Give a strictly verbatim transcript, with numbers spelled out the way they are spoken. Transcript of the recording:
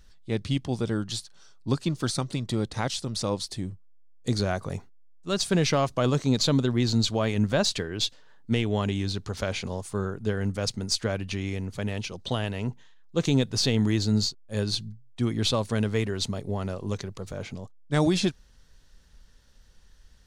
You had people that are just looking for something to attach themselves to. Exactly. Let's finish off by looking at some of the reasons why investors may want to use a professional for their investment strategy and financial planning, looking at the same reasons as do-it-yourself renovators might want to look at a professional. Now, we should